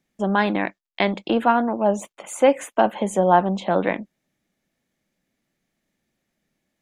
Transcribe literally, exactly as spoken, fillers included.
a minor, and Ivan was the sixth of his eleven children.